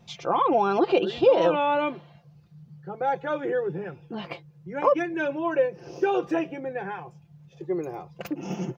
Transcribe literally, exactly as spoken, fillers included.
Strong one. Look at you. On him. Come back over here with him. Look. You ain't oh. getting no more than. Don't take him in the house. Stick him in the house.